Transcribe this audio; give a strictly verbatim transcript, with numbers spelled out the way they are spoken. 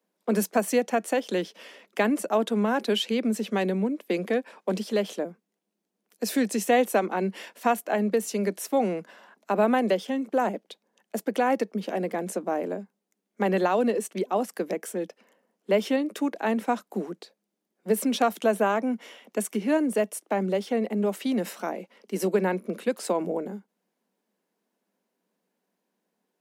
Und es passiert tatsächlich. Ganz automatisch heben sich meine Mundwinkel und ich lächle. Es fühlt sich seltsam an, fast ein bisschen gezwungen, aber mein Lächeln bleibt. Es begleitet mich eine ganze Weile. Meine Laune ist wie ausgewechselt. Lächeln tut einfach gut. Wissenschaftler sagen, das Gehirn setzt beim Lächeln Endorphine frei, die sogenannten Glückshormone.